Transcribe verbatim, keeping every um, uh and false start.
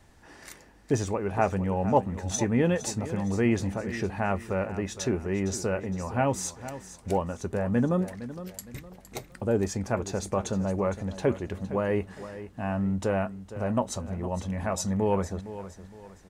This is what you would have in your modern consumer unit. Nothing wrong with these. In fact, you should have uh, at least two of these uh, in your house, one at a bare minimum. Although these things have a test button, they work in a totally different way, and uh, they're not something you want in your house anymore, because